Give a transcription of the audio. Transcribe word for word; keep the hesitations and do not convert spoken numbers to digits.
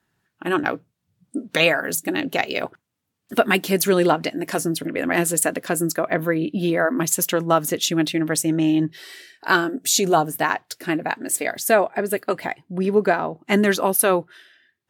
I don't know, bear is going to get you. But my kids really loved it, and the cousins were going to be there. As I said, the cousins go every year. My sister loves it. She went to University of Maine. Um, she loves that kind of atmosphere. So I was like, okay, we will go. And there's also